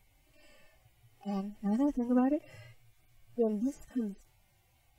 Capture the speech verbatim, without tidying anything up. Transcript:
And now that I think about it, when this comes